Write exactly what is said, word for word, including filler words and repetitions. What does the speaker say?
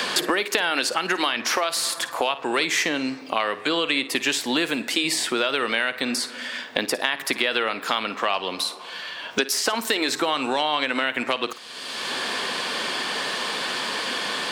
This breakdown has undermined trust, cooperation, our ability to just live in peace with other Americans and to act together on common problems. That something has gone wrong in American public